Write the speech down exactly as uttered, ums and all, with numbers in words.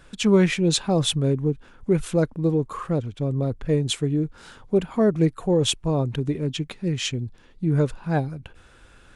situation as housemaid would reflect little credit on my pains for you, would hardly correspond to the education you have had."